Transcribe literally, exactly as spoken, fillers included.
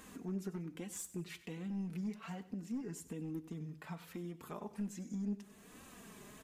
unseren Gästen stellen. Wie halten Sie es denn mit dem Kaffee? Brauchen Sie ihn